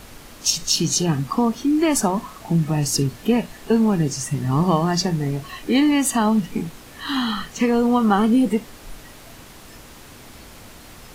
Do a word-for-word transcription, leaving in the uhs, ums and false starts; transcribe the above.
지치지 않고 힘내서 공부할 수 있게 응원해주세요 하셨네요. 일일사오 님 제가 응원 많이 해드